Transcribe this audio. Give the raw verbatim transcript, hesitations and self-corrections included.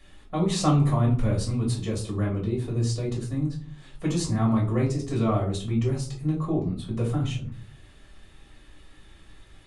I wish some kind person would suggest a remedy for this state of things, for just now my greatest desire is to be dressed in accordance with the fashion.